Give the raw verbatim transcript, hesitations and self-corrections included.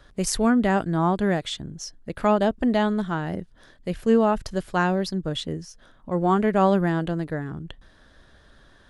They swarmed out in all directions. They crawled up and down the hive. They flew off to the flowers and bushes, or wandered all around on the ground.